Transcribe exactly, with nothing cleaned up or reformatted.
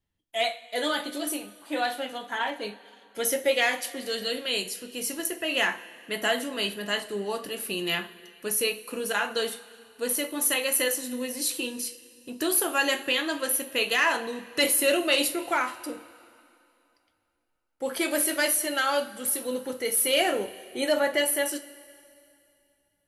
É, é- não, é que, tipo assim, porque eu acho mais vantagem você pegar, tipo, os dois, dois meses. Porque se você pegar metade de um mês, metade do outro, enfim, né? Você cruzar dois, você consegue acesso às duas skins. Então só vale a pena você pegar no terceiro mês pro quarto. Porque você vai assinar do segundo pro terceiro e ainda vai ter acesso.